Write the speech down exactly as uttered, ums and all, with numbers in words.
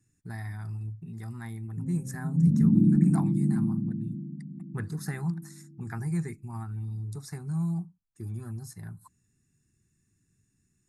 là dạo này mình không biết làm sao thị trường nó biến động như thế nào mà mình mình chốt sale á, mình cảm thấy cái việc mà chốt sale nó dường như là nó sẽ